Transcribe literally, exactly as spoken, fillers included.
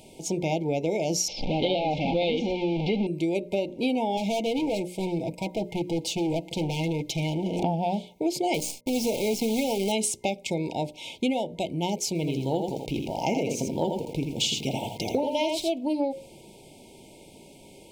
some bad weather, as that yeah, happened, right. and didn't do it. But, you know, I had anywhere from a couple people to up to nine or ten. And uh-huh. It was nice. It was, a, it was a real nice spectrum of, you know, but not so many local people. I think some local people should get out there. Well, that's what we were...